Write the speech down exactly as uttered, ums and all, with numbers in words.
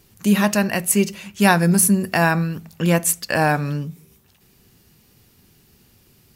die hat dann erzählt, ja, wir müssen ähm, jetzt ähm,